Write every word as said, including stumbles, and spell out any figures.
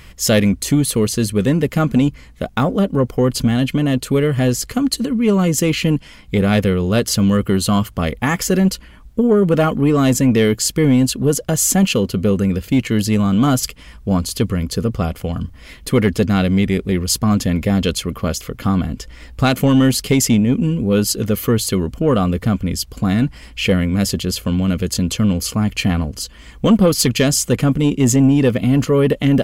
Citing two sources within the company, the outlet reports management at Twitter has come to the realization it either let some workers off by accident or without realizing their experience was essential to building the features Elon Musk wants to bring to the platform. Twitter did not immediately respond to Engadget's request for comment. Platformer's Casey Newton was the first to report on the company's plan, sharing messages from one of its internal Slack channels. One post suggests the company is in need of Android and